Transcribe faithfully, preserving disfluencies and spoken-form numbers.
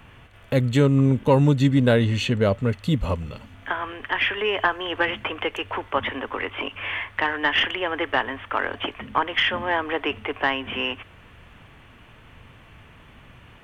একজন কর্মজীবী নারী হিসেবে আপনার কি ভাবনা? আসলে আমি এবারের থিমটাকে খুব পছন্দ করেছি, কারণ আসলে আমাদের ব্যালেন্স করা উচিত। অনেক সময় আমরা দেখতে পাই যে